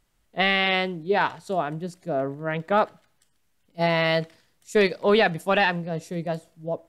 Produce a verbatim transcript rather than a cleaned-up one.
And yeah, so I'm just gonna rank up and show you. Oh yeah, before that, I'm gonna show you guys what